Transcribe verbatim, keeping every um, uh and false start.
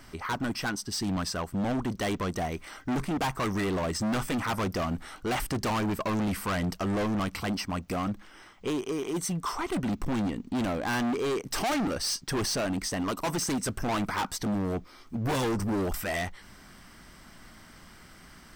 had no chance to see myself moulded day by day. Looking back I realised, nothing have I done, left to die with only friend, alone I clench my gun. It, it, it's incredibly poignant, you know, and it, timeless to a certain extent. Like, obviously it's applying perhaps to more world warfare,